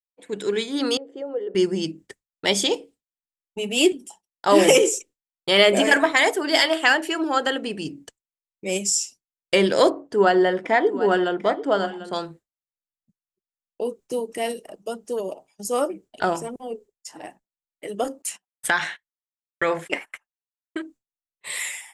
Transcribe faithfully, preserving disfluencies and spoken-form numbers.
وتقولي لي مين فيهم اللي بيبيض. ماشي. بيبيض. او ماشي. يعني اديك تمام. اربع حيوانات وقولي انهي حيوان فيهم هو ده اللي بيبيض. ماشي. القط ولا الكلب ولا البط ولا الحصان؟ قط وكلب، بط وحصان. اه الحصان هو البط. صح. برافو.